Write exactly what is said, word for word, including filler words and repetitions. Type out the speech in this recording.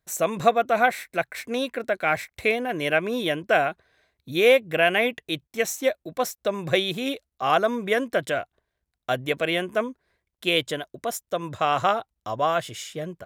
सम्भवतः श्लक्ष्णीकृतकाष्ठेन निरमीयन्त, ये ग्रनैट् इत्यस्य उपस्तम्भैः आलम्ब्यन्त च, अद्यपर्यन्तं केचन उपस्तम्भाः अवाशिष्यन्त।